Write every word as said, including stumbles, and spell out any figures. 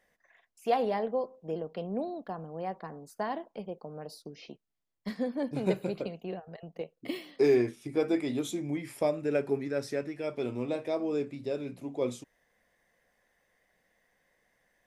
Si hay algo de lo que nunca me voy a cansar es de comer sushi. Definitivamente. Eh, fíjate que yo soy muy fan de la comida asiática, pero no le acabo de pillar el truco al sushi.